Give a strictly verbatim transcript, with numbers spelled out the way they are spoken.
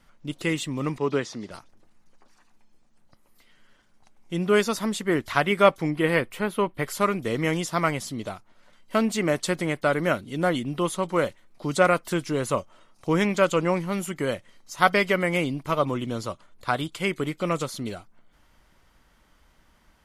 니케이 신문은 보도했습니다. 인도에서 삼십 일 다리가 붕괴해 최소 백삼십사 명이 사망했습니다. 현지 매체 등에 따르면 이날 인도 서부의 구자라트주에서 보행자 전용 현수교에 사백여 명의 인파가 몰리면서 다리 케이블이 끊어졌습니다.